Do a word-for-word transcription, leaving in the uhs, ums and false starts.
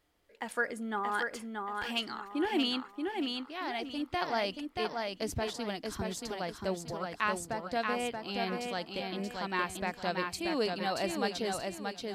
effort is not, effort is not paying off. You know what I mean? You know what I mean? Yeah, and I think that like, that like, especially when it comes to like the work aspect of it and like the income aspect of it too. You know, as much as as much as